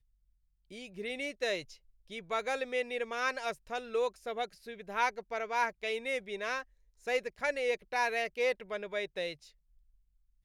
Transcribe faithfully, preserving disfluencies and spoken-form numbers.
ई घृणित अछि कि बगलमे निर्माण स्थल लोकसभक सुविधाक परवाह कयने बिना सदिखन एकटा रैकेट बनबैत अछि।